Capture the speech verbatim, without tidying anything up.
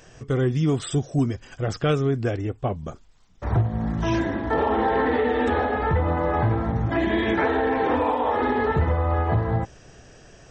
Пиво в Сухуми, рассказывает Дарья Пабба.